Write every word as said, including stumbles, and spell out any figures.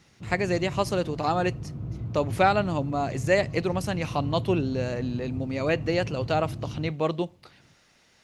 حاجه زي دي حصلت واتعملت. طب وفعلا هم ازاي قدروا مثلا يحنطوا ال- ال- المومياوات ديت؟ لو تعرف التحنيط برضو